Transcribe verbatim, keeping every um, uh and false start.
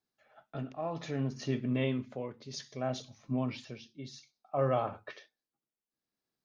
An alternative name for this class of monsters is Arachd.